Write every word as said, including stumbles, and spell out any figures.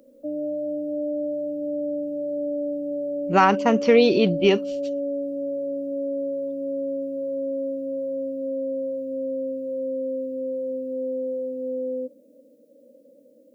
Zaten Three Idiots.